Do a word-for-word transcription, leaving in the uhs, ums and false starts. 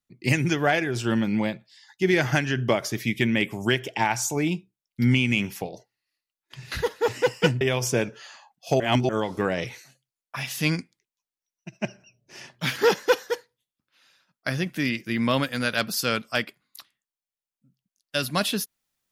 in the writer's room and went, I'll give you a hundred bucks if you can make Rick Astley meaningful. They all said, whole Earl Grey. I think I think the, the moment in that episode, like, as much as